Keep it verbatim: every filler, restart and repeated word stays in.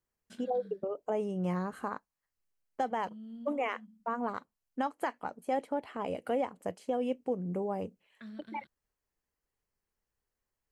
เที่ยวเยอะอะไรอย่างเงี้ยค่ะแต่แบบอืพวกเนี้ยมบ้างละนอกจากแบบเที่ยวทั่วไทยอ่ะก็อยากจะเที่ยวญี่ปุ่นด้วยอ่าอ่า